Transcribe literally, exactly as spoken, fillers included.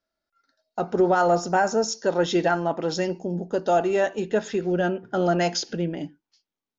Aprovar les bases que regiran la present convocatòria i que figuren en l'annex primer.